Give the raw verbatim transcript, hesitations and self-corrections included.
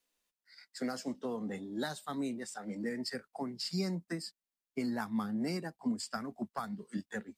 Es un asunto donde las familias también deben ser conscientes en la manera como están ocupando el territorio